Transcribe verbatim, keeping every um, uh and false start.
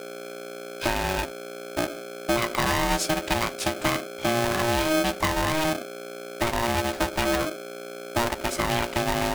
Me acaba de decir que la chica que lo había invitado a él, pero él me dijo que no, porque sabía que no